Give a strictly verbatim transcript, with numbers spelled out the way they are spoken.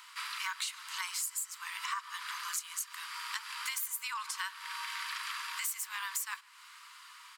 The actual place, this is where it happened all those years ago. And this is the altar. This is where I'm certain